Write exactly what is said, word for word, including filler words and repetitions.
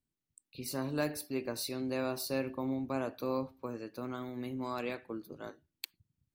Quizás la explicación deba ser común para todos pues denotan un mismo área cultural.